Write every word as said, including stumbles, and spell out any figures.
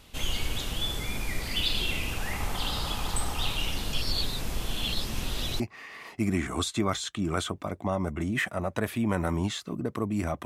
I když hostivařský lesopark máme blíž a natrefíme na místo, kde probíhá